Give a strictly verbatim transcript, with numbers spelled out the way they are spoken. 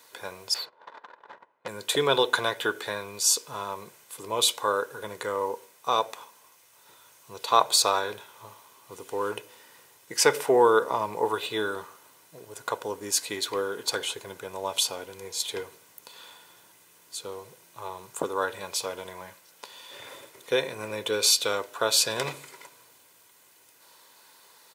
pins. And the two metal connector pins, um, for the most part, are going to go up on the top side of the board, except for um, over here with a couple of these keys where it's actually going to be on the left side in these two. So um, for the right hand side anyway. Okay, and then they just uh, press in.